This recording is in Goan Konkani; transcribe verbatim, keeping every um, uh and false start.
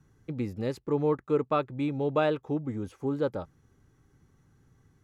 बिझनेस प्रोमोट करपाक बी मोबायल खूब युजफूल जाता.